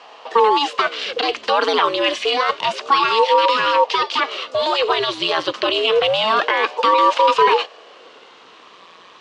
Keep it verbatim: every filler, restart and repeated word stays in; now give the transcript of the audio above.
Economista, rector de la Universidad Escuela de Antioquia. Muy buenos días, doctor, y bienvenido a W F S B.